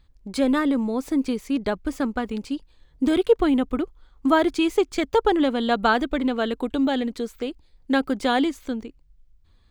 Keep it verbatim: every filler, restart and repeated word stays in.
జనాలు మోసం చేసి డబ్బు సంపాదించి, దొరికిపోయినప్పుడు వారు చేసే చెత్త పనుల వల్ల బాధపడిన వాళ్ళ కుటుంబాలను చూస్తే నాకు జాలేస్తుంది.